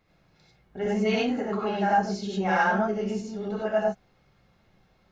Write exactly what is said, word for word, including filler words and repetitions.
presidente del Comitato Siciliano dell'Istituto per la